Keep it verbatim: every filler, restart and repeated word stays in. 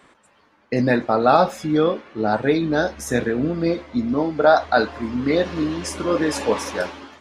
En el palacio, la reina se reúne y nombra al primer ministro de Escocia.